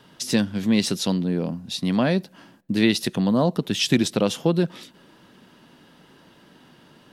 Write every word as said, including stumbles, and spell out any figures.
В месяц он ее снимает, двести коммуналка, то есть четыреста расходы.